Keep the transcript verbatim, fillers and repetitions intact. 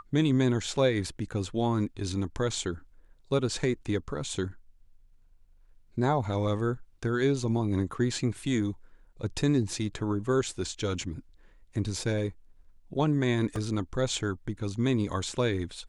Many men are slaves because one is an oppressor. Let us hate the oppressor. Now, however, there is among an increasing few a tendency to reverse this judgment, and to say, one man is an oppressor because many are slaves.